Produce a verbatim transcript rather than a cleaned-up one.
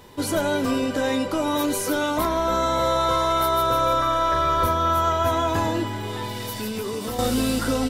dâng thành con sóng, nụ hôn không